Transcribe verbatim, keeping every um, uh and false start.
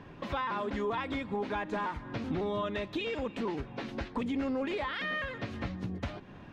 Fa ujuaji kukata, muone kiu tu kujinunulia.